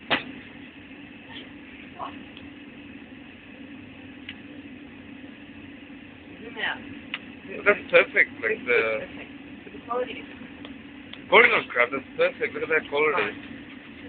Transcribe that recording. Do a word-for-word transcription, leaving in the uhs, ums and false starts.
That's perfect, like the... The quality is... Quality is not crap, that's perfect, look at that quality.